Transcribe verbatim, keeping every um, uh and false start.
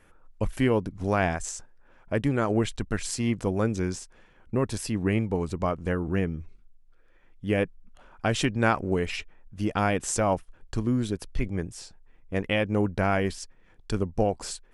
A field glass. I do not wish to perceive the lenses, nor to see rainbows about their rim. Yet I should not wish the eye itself to lose its pigments, and add no dyes to the bulks